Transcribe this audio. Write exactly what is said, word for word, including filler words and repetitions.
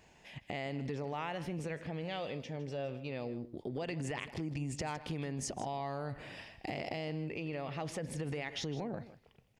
And there's a lot of things that are coming out in terms of, you know, what exactly these documents are and, you know, how sensitive they actually were.